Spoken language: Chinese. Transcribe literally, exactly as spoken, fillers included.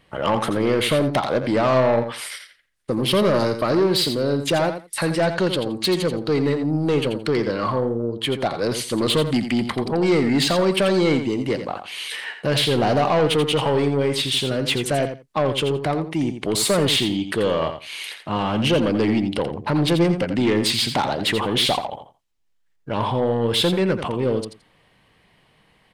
然后可能也算打的比较怎么说呢，反正就是什么加参加各种这种队那那种队的，然后就打的怎么说比比普通业余稍微专业一点点吧。但是来到澳洲之后，因为其实篮球在澳洲当地不算是一个啊、呃、热门的运动，他们这边本地人其实打篮球很少，然后身边的朋友